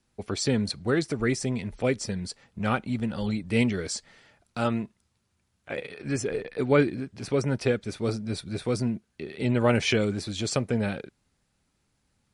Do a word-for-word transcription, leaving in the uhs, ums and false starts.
Well, for Sims, where's the racing in Flight Sims? Not even Elite Dangerous. Um, I, this it was this wasn't a tip. This wasn't this this wasn't in the run of show. This was just something that